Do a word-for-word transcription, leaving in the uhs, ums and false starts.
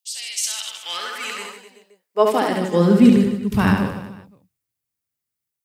Hvorfor er det rødvilde, du peger på?